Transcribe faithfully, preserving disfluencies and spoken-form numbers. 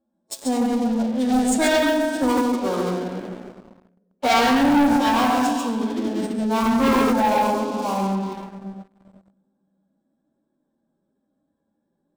Standing inside circle, Daniel Master is number one.